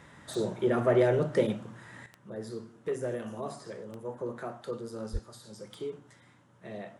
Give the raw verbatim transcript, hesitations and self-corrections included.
Isso irá variar no tempo, mas o Pesare mostra, eu não vou colocar todas as equações aqui, é,